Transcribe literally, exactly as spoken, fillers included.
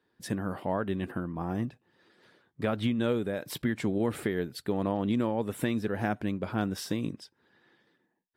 It's in her heart and in her mind. God, you know that spiritual warfare that's going on. You know all the things that are happening behind the scenes.